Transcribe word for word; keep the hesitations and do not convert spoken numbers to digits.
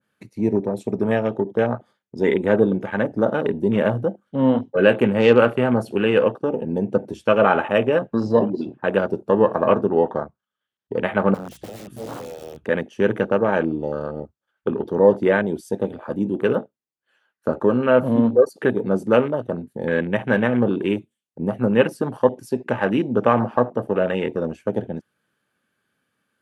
كتير وتعصر دماغك وبتاع زي إجهاد الامتحانات، لأ الدنيا أهدى، إمم. ولكن هي بقى فيها مسؤولية أكتر إن أنت بتشتغل على حاجة بالضبط. حاجة هتتطبّق على أرض الواقع. يعني إحنا كنا بنشتغل في كانت شركة تبع ال القطورات يعني والسكك الحديد وكده، فكنا في إمم. task نازلة لنا كان إن إحنا نعمل إيه، إن إحنا نرسم خط سكة حديد بتاع محطة فلانية كده مش فاكر كان